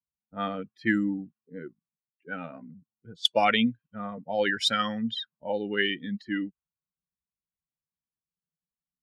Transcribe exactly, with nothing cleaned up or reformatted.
uh, to um, spotting um, all your sounds all the way into